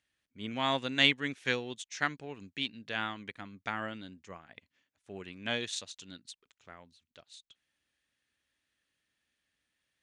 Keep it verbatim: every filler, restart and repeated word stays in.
Meanwhile, the neighbouring fields, trampled and beaten down, become barren and dry, affording no sustenance but clouds of dust.